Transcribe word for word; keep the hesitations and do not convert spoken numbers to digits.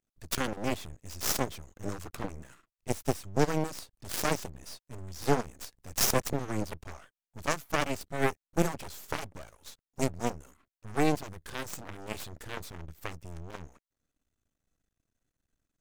Determination is essential in overcoming them. It's this willingness, decisiveness, and resilience that sets Marines apart. With our fighting spirit, we don't just fight battles, we win them. Marines are the constant our nation counts on to fight the unknown.